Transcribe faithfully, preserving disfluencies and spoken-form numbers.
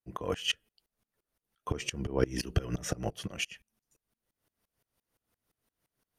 kość. Kością była jej zupełna samotność.